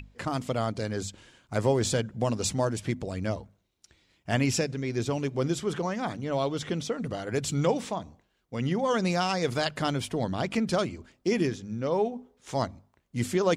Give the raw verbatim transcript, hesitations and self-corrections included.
confidant and is, I've always said, one of the smartest people I know. And he said to me, there's only, when this was going on, you know, I was concerned about it. It's no fun. When you are in the eye of that kind of storm, I can tell you, it is no fun. You feel like